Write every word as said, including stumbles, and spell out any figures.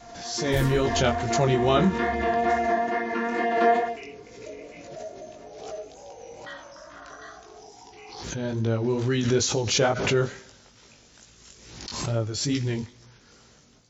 Samuel chapter twenty-one. And uh, we'll read this whole chapter uh, this evening.